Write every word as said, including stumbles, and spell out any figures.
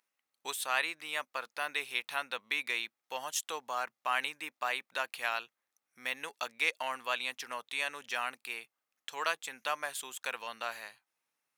ਉਸਾਰੀ ਦੀਆਂ ਪਰਤਾਂ ਦੇ ਹੇਠਾਂ ਦੱਬੀ ਗਈ ਪਹੁੰਚ ਤੋਂ ਬਾਹਰ ਪਾਣੀ ਦੀ ਪਾਈਪ ਦਾ ਖਿਆਲ ਮੈਨੂੰ ਅੱਗੇ ਆਉਣ ਵਾਲੀਆਂ ਚੁਣੌਤੀਆਂ ਨੂੰ ਜਾਣ ਕੇ ਥੋੜ੍ਹਾ ਚਿੰਤਾ ਮਹਿਸੂਸ ਕਰਵਾਉਂਦਾ ਹੈ।